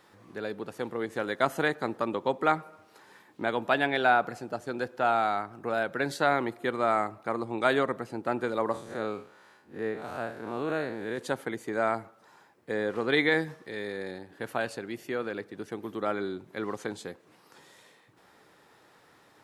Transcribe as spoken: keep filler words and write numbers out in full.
de la Diputación Provincial de Cáceres, cantando coplas. Me acompañan en la presentación de esta rueda de prensa, a mi izquierda, Carlos Ongallo, representante de la obra de Extremadura, a mi derecha, Felicidad eh, Rodríguez, eh, jefa de servicio de la Institución Cultural El, El Brocense.